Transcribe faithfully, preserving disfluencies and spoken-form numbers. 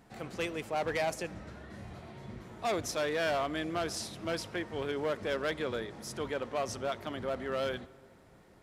Completely flabbergasted? I would say, yeah. I mean, most, most people who work there regularly still get a buzz about coming to Abbey Road.